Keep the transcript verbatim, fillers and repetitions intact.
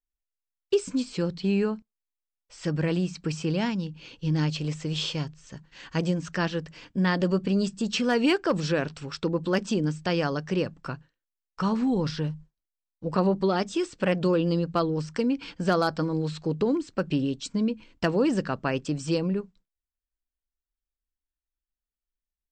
и снесет ее». Собрались поселяне и начали совещаться. Один скажет: «Надо бы принести человека в жертву, чтобы плотина стояла крепко». «Кого же?» «У кого платье с продольными полосками, залатанным лоскутом с поперечными, того и закопайте в землю».